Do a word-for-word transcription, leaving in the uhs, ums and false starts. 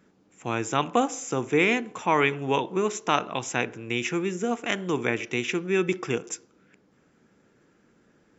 For example survey and coring work will start outside the nature reserve and no vegetation will be cleared